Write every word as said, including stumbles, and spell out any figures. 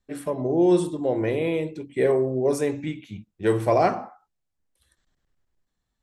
famoso do momento, que é o Ozempic. Já ouviu falar?